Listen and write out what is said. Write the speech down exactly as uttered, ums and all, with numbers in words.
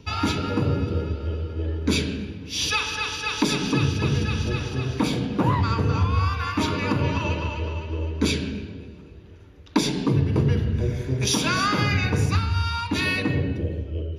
Shine inside.